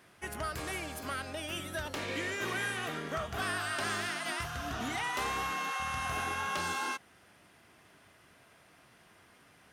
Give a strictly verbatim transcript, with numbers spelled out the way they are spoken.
It's my needs, my needs, you will provide. Yeah.